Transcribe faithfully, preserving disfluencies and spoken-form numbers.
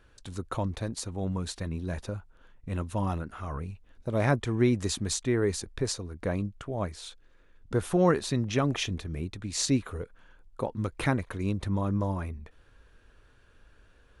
of the contents of almost any letter, in a violent hurry, that I had to read this mysterious epistle again twice, before its injunction to me to be secret got mechanically into my mind.